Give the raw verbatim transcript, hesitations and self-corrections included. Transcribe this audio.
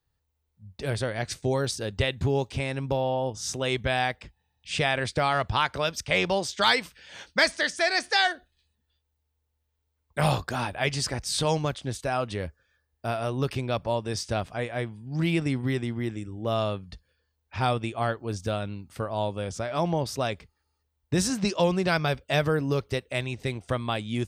uh, sorry, X-Force, uh, Deadpool, Cannonball, Slayback, Shatterstar, Apocalypse, Cable, Strife, Mister Sinister. Oh, God, I just got so much nostalgia uh, looking up all this stuff. I, I really, really, really loved how the art was done for all this. I almost like, this is the only time I've ever looked at anything from my youth